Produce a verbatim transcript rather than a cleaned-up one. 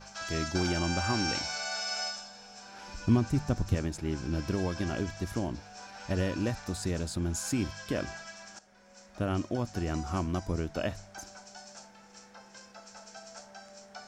gå igenom behandling. När man tittar på Kevins liv med drogerna utifrån är det lätt att se det som en cirkel där han återigen hamnar på ruta ett.